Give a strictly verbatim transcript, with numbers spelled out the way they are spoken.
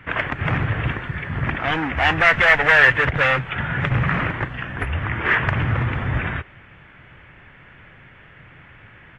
I'm, I'm back out of the way at this time.